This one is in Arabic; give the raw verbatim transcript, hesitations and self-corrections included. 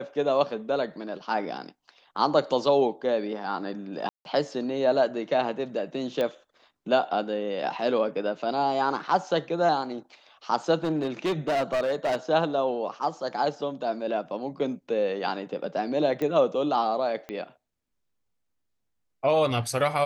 كده واخد بالك من الحاجه يعني، عندك تذوق كده بيها يعني ال- هتحس ان هي لا دي كده هتبدا تنشف، لا دي حلوه كده. فانا يعني حاسك كده يعني، حسيت ان الكبده طريقتها سهله وحاسك عايز تقوم تعملها، فممكن ت... يعني تبقى تعملها كده وتقول لي على رايك فيها. اه انا بصراحه